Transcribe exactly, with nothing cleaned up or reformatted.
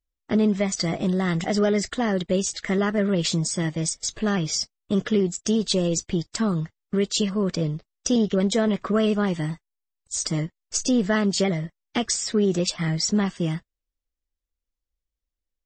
An investor in land as well as cloud-based collaboration service Splice, includes D Js Pete Tong, Richie Hawtin, Tigo and John Acquaviva. Sto, Steve Angelo, ex-Swedish House Mafia.